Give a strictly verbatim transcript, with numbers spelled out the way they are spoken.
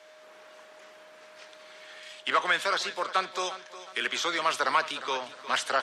Y va a comenzar así, por tanto, el episodio más dramático, más trágico